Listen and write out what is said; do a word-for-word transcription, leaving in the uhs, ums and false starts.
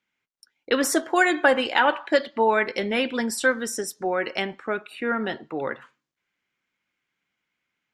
It was supported by the Output Board, Enabling Services Board, and Procurement Board.